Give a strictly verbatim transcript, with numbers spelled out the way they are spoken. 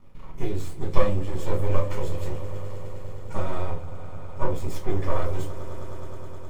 is the dangers of electricity. Uh, obviously screwdrivers